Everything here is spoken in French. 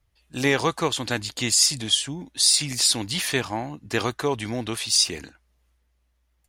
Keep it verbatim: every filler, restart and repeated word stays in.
Les records sont indiqués ci-dessous s'ils sont différents des records du monde officiels.